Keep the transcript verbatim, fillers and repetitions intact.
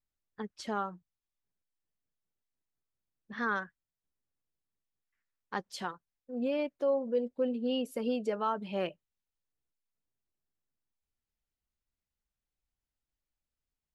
अच्छा। हाँ। अच्छा, ये तो बिल्कुल ही सही जवाब है।